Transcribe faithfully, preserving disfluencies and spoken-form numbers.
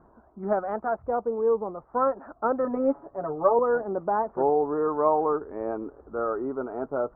You have anti-scalping wheels on the front, underneath, and a roller in the back. Full rear roller, and there are even anti